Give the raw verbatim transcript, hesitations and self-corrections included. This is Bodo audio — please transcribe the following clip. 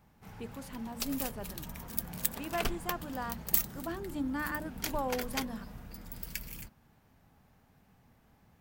बेखौ सानना जिंगा जादों। बेबादि जाबोला गोबां जेंना आरो गोबाव जानो हागौ।